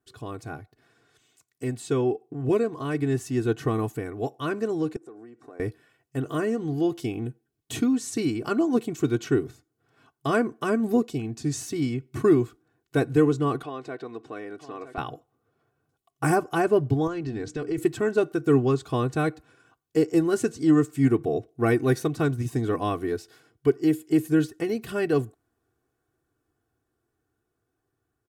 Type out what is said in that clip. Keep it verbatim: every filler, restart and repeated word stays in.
contact. And so what am I going to see as a Toronto fan? Well, I'm going to look at the replay, and I am looking to see, I'm not looking for the truth. I'm I'm looking to see proof that there was not contact on the play and it's contact. Not a foul. I have I have a blindness. Now, if it turns out that there was contact, it, unless it's irrefutable, right? Like sometimes these things are obvious. But if if there's any kind of